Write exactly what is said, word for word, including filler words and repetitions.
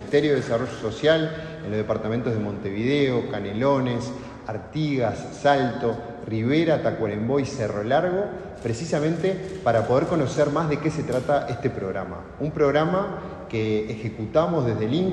El Ministerio de Desarrollo Social en los departamentos de Montevideo, Canelones, Artigas, Salto, Rivera, Tacuarembó y Cerro Largo, precisamente para poder conocer más de qué se trata este programa. Un programa que ejecutamos desde el I N C